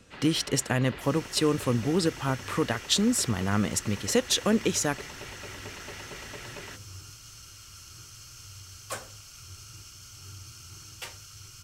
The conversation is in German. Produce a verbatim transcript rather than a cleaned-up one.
Dicht ist eine Produktion von Bose Park Productions. Mein Name ist Micky Sitsch und ich sag